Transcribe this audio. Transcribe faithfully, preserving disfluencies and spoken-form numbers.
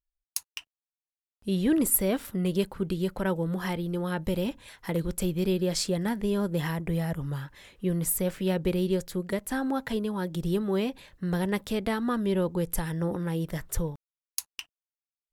UNICEF nĩ gĩkundi gĩkoragwo mũhari-inĩ wa mbere harĩ gũteithĩrĩria ciana thĩ yothe handũ yarũma. UNICEF yambĩrĩirie ũtungata mwaka-inĩ wa ngiri ĩmwe magana kenda ma mĩrongo ĩtano na ithatũ.